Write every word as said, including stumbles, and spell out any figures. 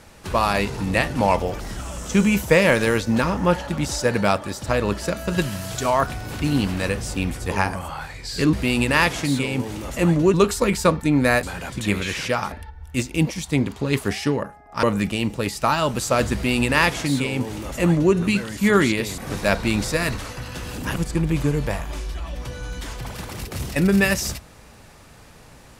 by Netmarble. To be fair, there is not much to be said about this title except for the dark theme that it seems to have. It being an action game and would looks like something that, to give it a shot, is interesting to play for sure. I love the gameplay style besides it being an action game and would be curious, with that being said, if it's going to be good or bad. M M S